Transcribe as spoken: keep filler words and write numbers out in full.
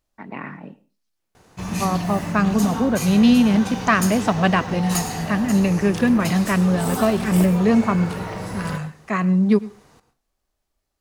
ได้พอพอฟังคุณหมอพูดแบบนี้นี่เนี่ยคิดตามได้สองระดับเลยนะคะทั้งอันหนึ่งคือเคลื่อนไหวทางการเมืองแล้วก็อีกอันหนึ่งเรื่องความการอยู่